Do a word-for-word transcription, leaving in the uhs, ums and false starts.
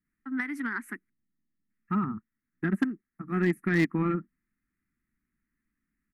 Marriage बना सकते। हाँ, दरअसल अगर इसका एक और